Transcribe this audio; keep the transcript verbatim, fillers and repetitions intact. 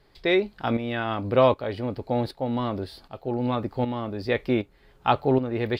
a minha broca junto com os comandos, a coluna de comandos e aqui a coluna de revestimento.